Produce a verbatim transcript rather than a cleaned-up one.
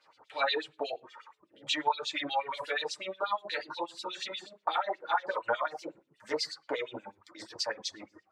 players, but do you want to see more of a first team now, getting closer to the season? I, I don't know. I think this game is potentially